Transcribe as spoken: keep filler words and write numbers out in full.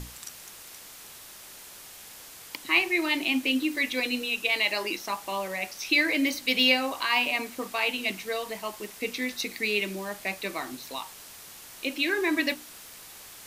Hi everyone, and thank you for joining me again at Elite Softball R X. Here in this video, I am providing a drill to help with pitchers to create a more effective arm slot. If you remember the